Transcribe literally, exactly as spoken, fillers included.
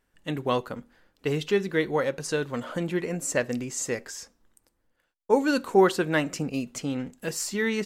and welcome to History of the Great War episode one hundred seventy-six. Over the course of nineteen eighteen, a serious